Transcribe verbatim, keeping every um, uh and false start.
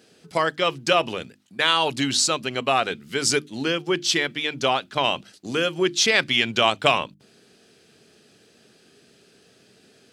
Park of Dublin. Now do something about it. Visit live with champion dot com. live with champion dot com.